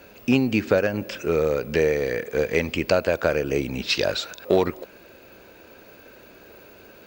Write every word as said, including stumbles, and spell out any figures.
indiferent de entitatea care le inițiază. Ori